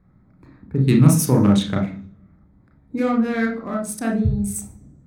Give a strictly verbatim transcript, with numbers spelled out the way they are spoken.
Peki nasıl sorular çıkar? Your work or studies.